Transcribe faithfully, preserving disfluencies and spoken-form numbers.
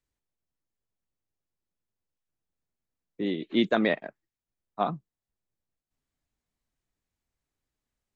Y, y también, ah,